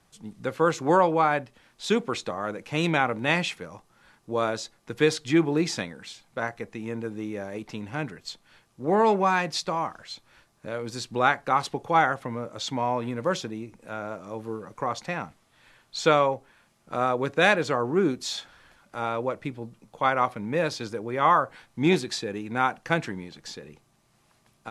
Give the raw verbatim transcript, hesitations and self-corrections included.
The first worldwide superstar that came out of Nashville was the Fisk Jubilee Singers back at the end of the uh, eighteen hundreds. Worldwide stars. Uh, it was this black gospel choir from a, a small university uh, over across town. So uh, with that as our roots, uh, what people quite often miss is that we are Music City, not Country Music City.